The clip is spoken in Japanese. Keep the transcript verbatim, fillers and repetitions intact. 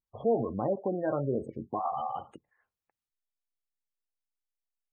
ホーム真横に並んでるんですよ。バーって。